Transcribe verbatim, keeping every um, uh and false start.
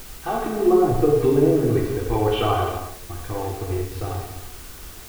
How can you lie so glaringly before a child? I called from the inside.